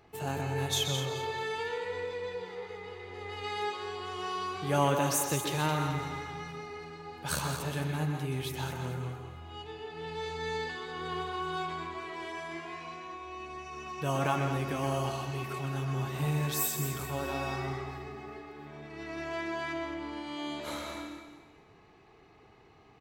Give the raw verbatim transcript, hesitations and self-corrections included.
فرانشو یا دست کم به خاطر من دیرتر برو، دارم نگاه میکنم و هرس میخورم،